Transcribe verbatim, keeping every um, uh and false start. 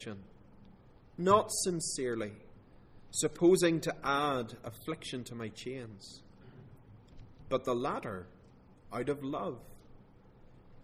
not sincerely, supposing to add affliction to my chains, but the latter out of love,